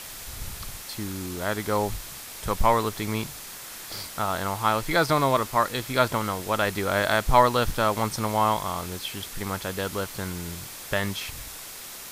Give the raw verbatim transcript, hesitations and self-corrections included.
to I had to go to a powerlifting meet uh, in Ohio. If you guys don't know what a power, if you guys don't know what I do, I, I powerlift uh, once in a while. Um, it's just pretty much I deadlift and bench